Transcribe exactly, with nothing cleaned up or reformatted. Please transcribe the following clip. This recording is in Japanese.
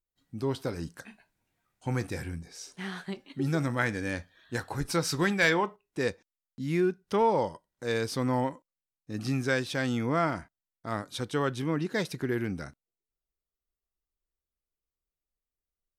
どうしたらいいか。褒めてやるんです。はい、みんなの前でね、いや、こいつはすごいんだよって言うと、えー、その人材社員は、あ、社長は自分を理解してくれるんだ。